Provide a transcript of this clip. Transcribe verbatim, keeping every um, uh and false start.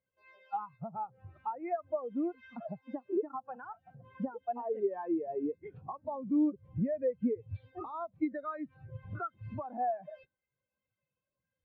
आइए अब्बा हुजूर। यहाँ पर ना, यहाँ पर ना। आइए आइए आइए अब्बा हुजूर, ये देखिए आपकी जगह इस तख्त पर है।